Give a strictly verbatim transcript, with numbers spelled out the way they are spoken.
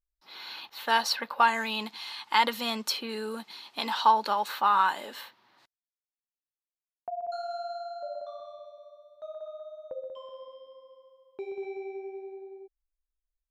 thus requiring Ativan two and Haldol five.